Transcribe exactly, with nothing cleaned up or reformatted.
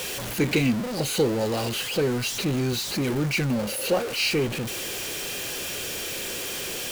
The game also allows players to use the original flat-shaded